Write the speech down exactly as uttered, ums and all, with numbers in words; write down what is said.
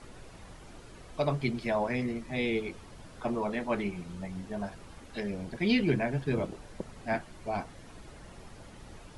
ก็ต้องกินเคียวให้ให้คำนวณให้พอดีอะไรอย่างนี้ใช่ไหมเออแต่ก็ยืดอยู่นะก็คือแบบนะว่า